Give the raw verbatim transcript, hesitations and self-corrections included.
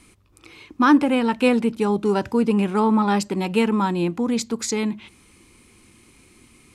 Mantereella keltit joutuivat kuitenkin roomalaisten ja germaanien puristukseen